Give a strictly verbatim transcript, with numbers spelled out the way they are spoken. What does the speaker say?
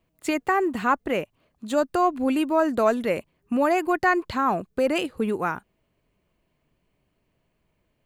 ᱪᱮᱛᱟᱱ ᱫᱷᱟᱯ ᱨᱮ ᱡᱚᱛᱚ ᱵᱷᱩᱞᱤᱵᱚᱞ ᱫᱚᱞ ᱨᱮ ᱢᱚᱬᱮ ᱜᱚᱴᱟᱝ ᱴᱷᱟᱶ ᱯᱮᱨᱮᱡ ᱦᱩᱭᱩᱜᱼᱟ ᱾